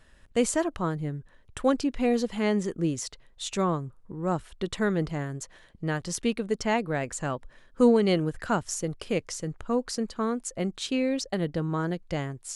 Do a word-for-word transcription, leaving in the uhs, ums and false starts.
They set upon him twenty pairs of hands at least, strong, rough, determined hands, not to speak of the Tagrag's help, who went in with cuffs and kicks and pokes and taunts and cheers and a demonic dance.